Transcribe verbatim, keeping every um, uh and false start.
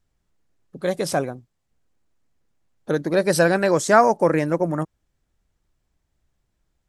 ¿Tú crees que salgan? ¿Pero tú crees que salgan negociados o corriendo como unos...